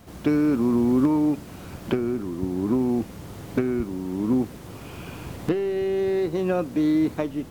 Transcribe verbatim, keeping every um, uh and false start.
Tururu, tururu, tururu. Hey, Hinobi,